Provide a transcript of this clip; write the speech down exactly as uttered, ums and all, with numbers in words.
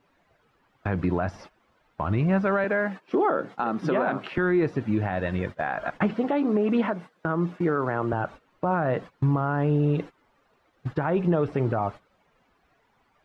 I'd be less funny as a writer? Sure. Um, so yeah. I'm curious if you had any of that. I think I maybe had some fear around that, but my diagnosing doc